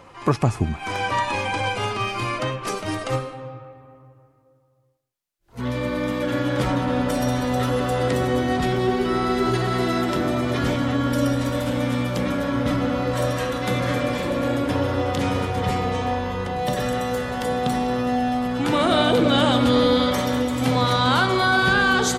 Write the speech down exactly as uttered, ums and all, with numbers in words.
Προσπαθούμε.